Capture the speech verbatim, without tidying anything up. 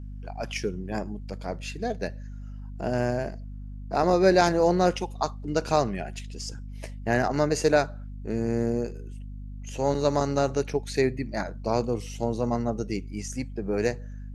açıyorum yani mutlaka bir şeyler de. Ee, ama böyle hani onlar çok aklımda kalmıyor açıkçası. Yani ama mesela e, son zamanlarda çok sevdiğim yani daha doğrusu son zamanlarda değil izleyip de böyle